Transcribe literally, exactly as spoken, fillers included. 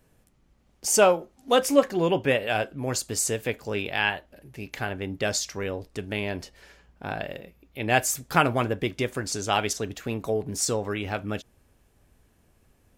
So let's look a little bit uh, more specifically at the kind of industrial demand. Uh, and that's kind of one of the big differences, obviously, between gold and silver. You have much